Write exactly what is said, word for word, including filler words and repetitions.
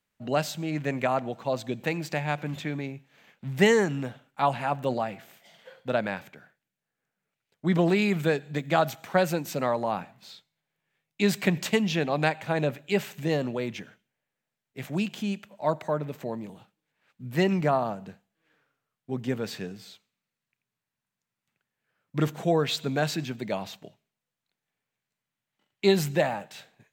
bless me, then God will cause good things to happen to me. Then I'll have the life that I'm after. We believe that, that God's presence in our lives is contingent on that kind of if-then wager. If we keep our part of the formula, then God will give us his. But of course, the message of the gospel is that